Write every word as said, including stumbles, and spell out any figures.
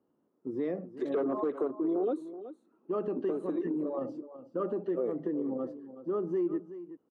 زين لو نعطيه كونتينيوس لو تعطيه كونتينيوس لو تعطيه كونتينيوس لو تزيد